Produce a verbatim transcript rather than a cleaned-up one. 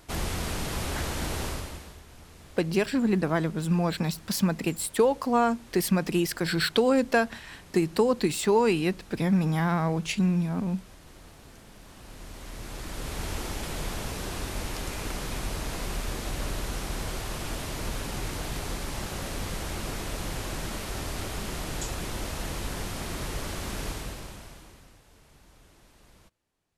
Поддерживали, давали возможность посмотреть стекла, ты смотри и скажи, что это, ты то, ты сё, и это прям меня очень...